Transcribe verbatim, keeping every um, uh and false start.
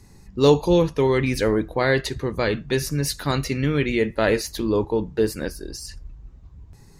Local authorities are required to provide business continuity advice to local businesses.